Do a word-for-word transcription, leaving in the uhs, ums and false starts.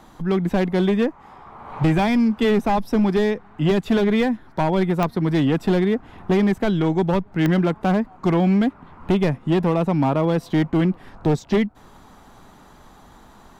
आप लोग डिसाइड कर लीजिए। डिज़ाइन के हिसाब से मुझे ये अच्छी लग रही है, पावर के हिसाब से मुझे ये अच्छी लग रही है, लेकिन इसका लोगो बहुत प्रीमियम लगता है क्रोम में, ठीक है। ये थोड़ा सा मारा हुआ है स्ट्रीट ट्विन, तो स्ट्रीट